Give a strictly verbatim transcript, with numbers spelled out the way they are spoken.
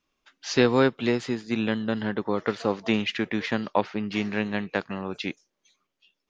Savoy Place is the London headquarters of the Institution of Engineering and Technology.